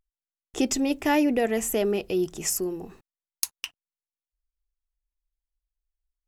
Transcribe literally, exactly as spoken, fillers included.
Kit Mika yudore Seme ei Kisumu.